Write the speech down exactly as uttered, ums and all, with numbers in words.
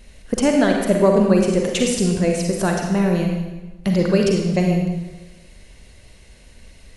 For ten nights had Robin waited at the trysting place for sight of Marian, and had waited in vain.